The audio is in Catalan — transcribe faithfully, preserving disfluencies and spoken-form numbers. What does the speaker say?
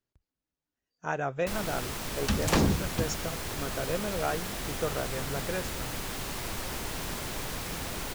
Ara ve Nadal, el temps es refresca, matarem el gall i torrarem la crespa.